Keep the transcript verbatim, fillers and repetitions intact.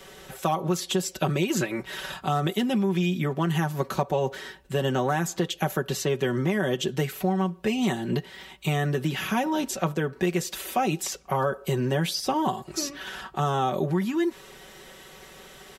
thought was just amazing. Um, in the movie, you're one half of a couple that in a last-ditch effort to save their marriage, they form a band, and the highlights of their biggest fights are in their songs. Mm-hmm. Uh, were you in...